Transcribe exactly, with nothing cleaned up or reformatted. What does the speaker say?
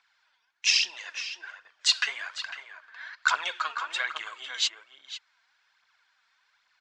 추진해야 됩니다. 집행해야 합니다. 강력한 검찰개혁이